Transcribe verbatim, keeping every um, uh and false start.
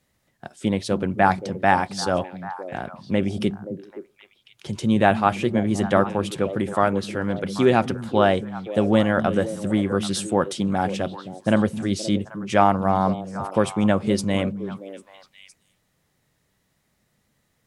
uh, Phoenix Open back to back. So uh, maybe he could continue that hot streak. Maybe he's a dark horse to go pretty far in this tournament, but he would have to play the winner of the three versus fourteen matchup, the number three seed, Jon Rahm. Of course, we know his name.